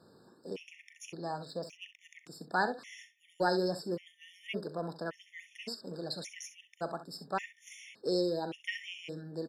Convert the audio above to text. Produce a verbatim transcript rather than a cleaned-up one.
eh, la sociedad participar. Uruguay hoy ha sido en que podamos tener, en que la sociedad pueda participar eh, a, en, del